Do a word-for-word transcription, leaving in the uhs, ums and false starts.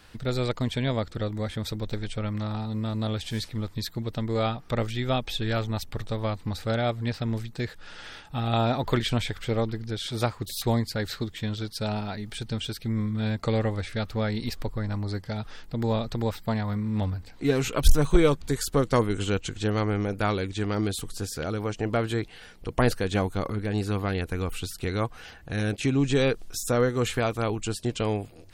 Impreza zakończeniowa, która odbyła się w sobotę wieczorem na, na, na Leszczyńskim lotnisku, bo tam była prawdziwa, przyjazna, sportowa atmosfera w niesamowitych a, okolicznościach przyrody, gdyż zachód słońca i wschód księżyca i przy tym wszystkim kolorowe światła i, i spokojna muzyka. To była, to był wspaniały moment. Ja już abstrahuję od tych sportowych rzeczy, gdzie mamy medale, gdzie mamy sukcesy, ale właśnie bardziej to pańska działka organizowania tego wszystkiego. E, ci ludzie z całego świata uczestniczą